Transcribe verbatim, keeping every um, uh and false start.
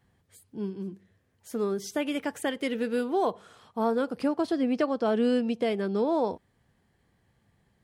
うんうん、その下着で隠されてる部分をあなんか教科書で見たことあるみたいなのを